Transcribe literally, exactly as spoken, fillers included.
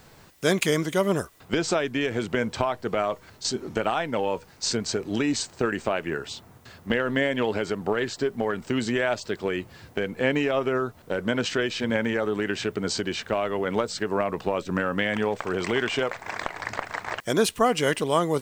Then came the governor. This idea has been talked about, that I know of, since at least thirty-five years. Mayor Emanuel has embraced it more enthusiastically than any other administration, any other leadership in the city of Chicago. And let's give a round of applause to Mayor Emanuel for his leadership. And this project, along with